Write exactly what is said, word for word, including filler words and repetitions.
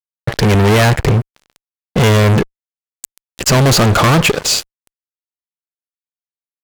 acting and reacting, and it's almost unconscious.